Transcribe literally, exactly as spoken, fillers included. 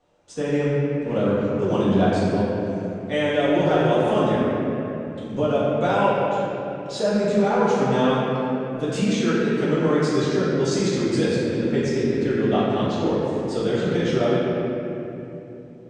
Stadium, whatever, the one in Jacksonville. And uh, we'll have a lot of fun there. But about seventy-two hours from now, the t-shirt that commemorates this trip will cease to exist in the Paint State Material dot com store. So there's a picture of it.